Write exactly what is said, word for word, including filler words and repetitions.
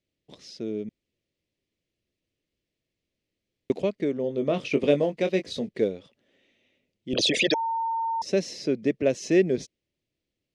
Je crois que l'on ne marche vraiment qu'avec son cœur. Il suffit de cesse se déplacer, ne